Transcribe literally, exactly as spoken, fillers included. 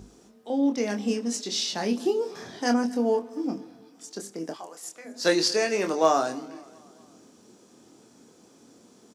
all down here was just shaking, and I thought, hmm, must just be the Holy Spirit. So you're standing in the line,